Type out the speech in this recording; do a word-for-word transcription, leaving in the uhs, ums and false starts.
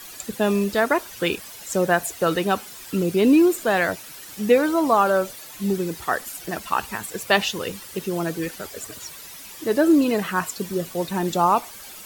them directly. So that's building up maybe a newsletter. There's a lot of moving parts in a podcast, especially if you want to do it for a business. That doesn't mean it has to be a full-time job.